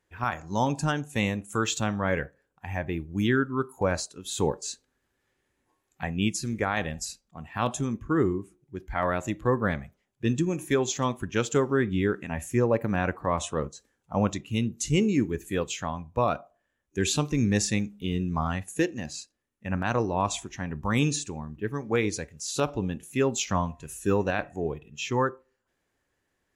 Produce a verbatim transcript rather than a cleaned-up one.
Hi, longtime fan, first-time writer. I have a weird request of sorts. I need some guidance on how to improve with Power Athlete programming. Been doing Fieldstrong for just over a year, and I feel like I'm at a crossroads. I want to continue with Fieldstrong, but there's something missing in my fitness, and I'm at a loss for trying to brainstorm different ways I can supplement Fieldstrong to fill that void. In short,